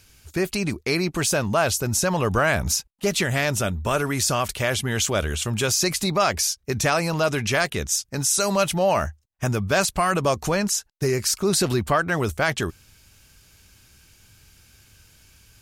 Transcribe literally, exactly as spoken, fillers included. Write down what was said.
fifty to eighty percent less than similar brands. Get your hands on buttery soft cashmere sweaters from just sixty bucks, Italian leather jackets, and so much more. And the best part about Quince, they exclusively partner with factory